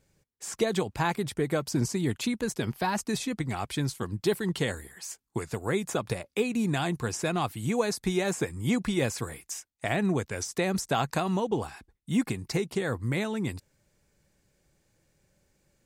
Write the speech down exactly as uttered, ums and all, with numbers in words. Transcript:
Schedule package pickups and see your cheapest and fastest shipping options from different carriers, with rates up to eighty-nine percent off U S P S and U P S rates. And with the Stamps dot com mobile app, you can take care of mailing and